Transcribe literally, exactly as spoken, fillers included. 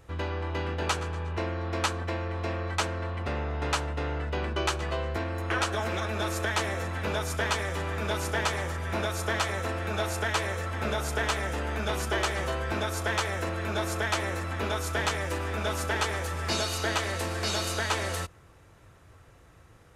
understand, understand, understand, understand.